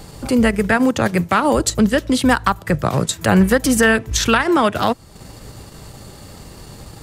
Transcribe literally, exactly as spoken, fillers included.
in der Gebärmutter gebaut und wird nicht mehr abgebaut. Dann wird diese Schleimhaut auch